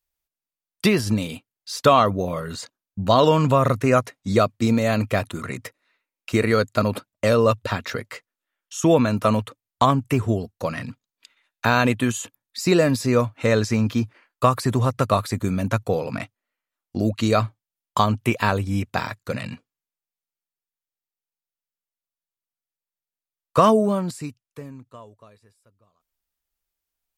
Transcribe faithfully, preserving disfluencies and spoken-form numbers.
Disney, Star Wars, Valonvartijat ja pimeän kätyrit. Kirjoittanut Ella Patrick. Suomentanut Antti Hulkkonen. Äänitys Silensio Helsinki kaksituhattakaksikymmentäkolme. Lukija Antti L J Pääkkönen. Kauan sitten kaukaisessa galaksissa.